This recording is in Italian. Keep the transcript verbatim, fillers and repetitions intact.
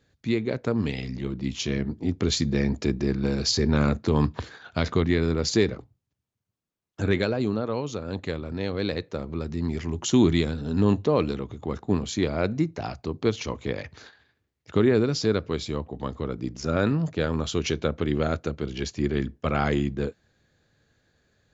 spiegata meglio, dice il Presidente del Senato al Corriere della Sera. Regalai una rosa anche alla neoeletta Vladimir Luxuria. Non tollero che qualcuno sia additato per ciò che è. Il Corriere della Sera poi si occupa ancora di Zan, che ha una società privata per gestire il Pride